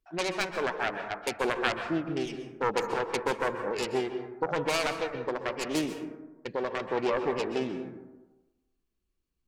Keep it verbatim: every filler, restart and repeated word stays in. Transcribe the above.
ไม่ได้สร้างตัวละครนะครับเป็นตัวละครที่มีตัวเป็นตัวเป็นตัวตนของเองคือทุกคนจะได้รับเป็นตัวละครเฮนรี่เป็นตัวละครตัวเดียวคือเฮนรี่